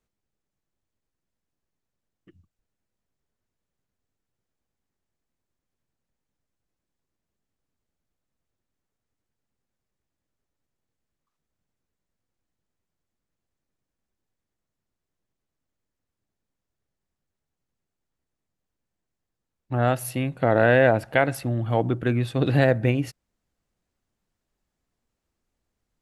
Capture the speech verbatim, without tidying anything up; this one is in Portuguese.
Ah, sim, cara. É, as- cara, assim, um hobby preguiçoso é bem